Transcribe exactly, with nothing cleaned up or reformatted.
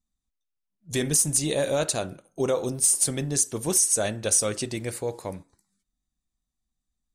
Wir müssen sie erörtern oder uns zumindest bewusst sein, dass solche Dinge vorkommen.